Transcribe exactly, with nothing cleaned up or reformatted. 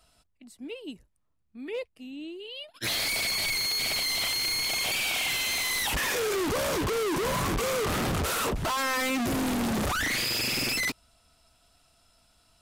It's me, Mickey. Bye.